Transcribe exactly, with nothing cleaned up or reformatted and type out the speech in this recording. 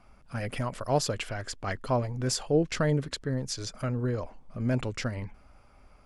I account for all such facts by calling this whole train of experiences unreal, a mental train.